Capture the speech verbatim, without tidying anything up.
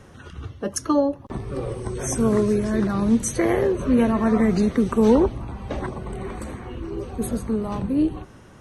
Let's go. So we are downstairs. We are all ready to go. This is the lobby.